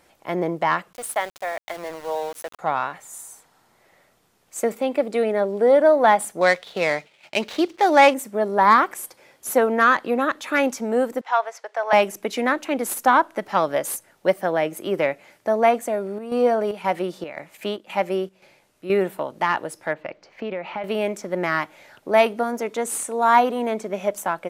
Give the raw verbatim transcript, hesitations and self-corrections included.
and then back to center, and then rolls across. So think of doing a little less work here, and keep the legs relaxed. So not, you're not trying to move the pelvis with the legs, but you're not trying to stop the pelvis with the legs either. The legs are really heavy here. Feet heavy. Beautiful. That was perfect. Feet are heavy into the mat. Leg bones are just sliding into the hip sockets.